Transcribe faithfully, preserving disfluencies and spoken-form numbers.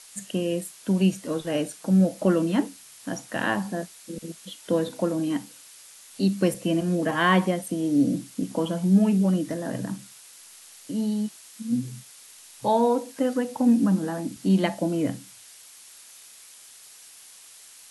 que es turista, o sea, es como colonial, las casas, y, pues, todo es colonial. Y pues tiene murallas y, y cosas muy bonitas, la verdad. Y o te recom- bueno, la, y la comida.